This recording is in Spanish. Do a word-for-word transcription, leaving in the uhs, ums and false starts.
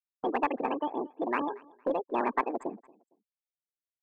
Se encuentra principalmente en Birmania, Tíbet y algunas partes de China.